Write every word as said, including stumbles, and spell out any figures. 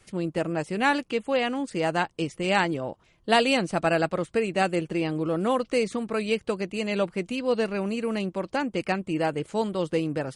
internacional que fue anunciada este año. La Alianza para la Prosperidad del Triángulo Norte es un proyecto que tiene el objetivo de reunir una importante cantidad de fondos de inversión